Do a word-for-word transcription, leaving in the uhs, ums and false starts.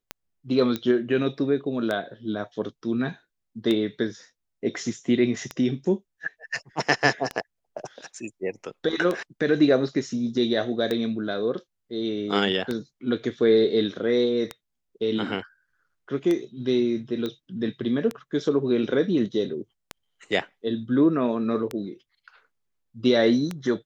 digamos, yo, yo no tuve como la, la fortuna de, pues, existir en ese tiempo, Sí, cierto. pero, pero digamos que sí llegué a jugar en emulador, Ah, eh, ya. pues, lo que fue el Red, el, Ajá, creo que de, de los, del primero creo que solo jugué el Red y el Yellow, ya. el Blue no, no lo jugué. De ahí yo